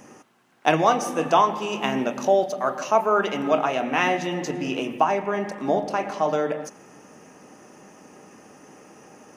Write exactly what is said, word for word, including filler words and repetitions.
And once the donkey and the colt are covered in what I imagine to be a vibrant, multicolored